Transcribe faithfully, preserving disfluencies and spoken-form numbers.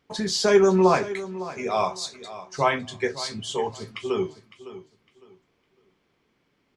What is Salem like? He asked, trying to get some sort of clue.